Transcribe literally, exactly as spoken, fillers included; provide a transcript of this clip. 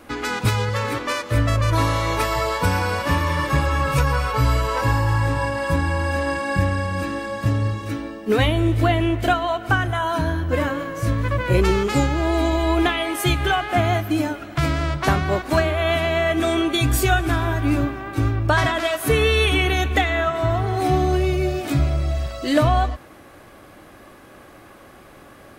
No encuentro palabras en ninguna enciclopedia, tampoco en un diccionario para decirte hoy lo